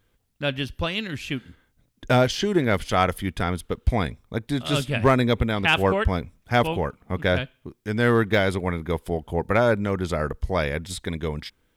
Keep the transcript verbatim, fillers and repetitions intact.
Now, just playing or shooting? Uh, shooting I've shot a few times, but playing. Like just okay. running up and down the Half court, court playing. Half full? court, okay? okay. And there were guys that wanted to go full court, but I had no desire to play. I'm just going to go and shoot.